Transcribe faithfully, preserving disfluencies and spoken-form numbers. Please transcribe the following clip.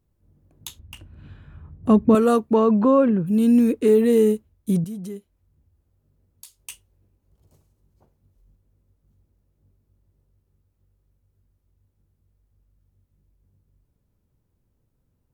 Ọ̀pọ̀lọpọ̀ góòlù nínú eré ìdíje.